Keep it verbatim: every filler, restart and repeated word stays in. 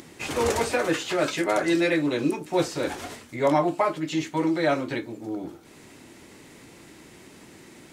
Și de oboseală și ceva, ceva e neregulă. Nu pot să... Eu am avut patru cinci porumbei anul trecut cu